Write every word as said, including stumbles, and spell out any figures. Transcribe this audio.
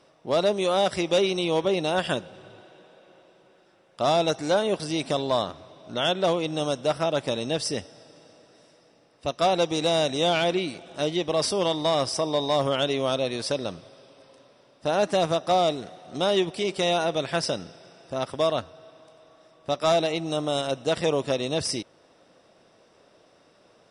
ولم يؤاخ بيني وبين أحد. قالت لا يخزيك الله، لعله إنما ادخرك لنفسه. فقال بلال يا علي أجب رسول الله صلى الله عليه وعلى آله وسلم. فأتى فقال ما يبكيك يا أبا الحسن؟ فأخبره، فقال إنما أدخرك لنفسي.